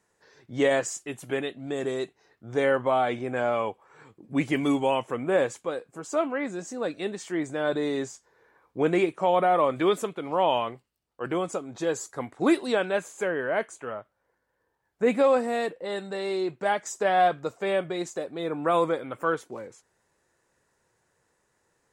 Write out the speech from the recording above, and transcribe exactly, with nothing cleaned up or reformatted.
Yes, it's been admitted, thereby, you know, we can move on from this. But for some reason, it seems like industries nowadays, when they get called out on doing something wrong or doing something just completely unnecessary or extra, they go ahead and they backstab the fan base that made them relevant in the first place.